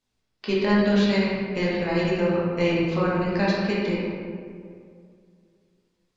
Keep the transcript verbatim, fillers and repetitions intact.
quitándose el raído e informe casquete,